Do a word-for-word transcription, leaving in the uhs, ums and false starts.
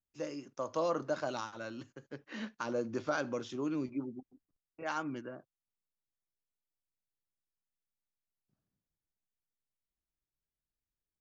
تلاقي تتار دخل على ال... على الدفاع البرشلوني ويجيبوا جول. ايه يا عم ده؟